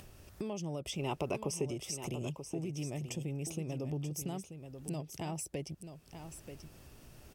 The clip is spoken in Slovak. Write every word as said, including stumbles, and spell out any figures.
Možno lepší nápad, ako Možno sedieť v skrini. Nápad, Uvidíme, v skrini. čo vymyslíme Uvidíme, do budúcna. Čo vymyslíme do budúcna. No a späť. No a späť.